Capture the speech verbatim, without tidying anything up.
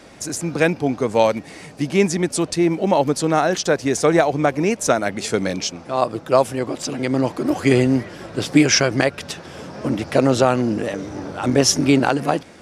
Es ist ein Brennpunkt geworden. Wie gehen Sie mit so Themen um, auch mit so einer Altstadt hier? Es soll ja auch ein Magnet sein eigentlich für Menschen. Ja, wir laufen ja Gott sei Dank immer noch genug hier hin. Das Bier schmeckt und ich kann nur sagen, am besten gehen alle weiter.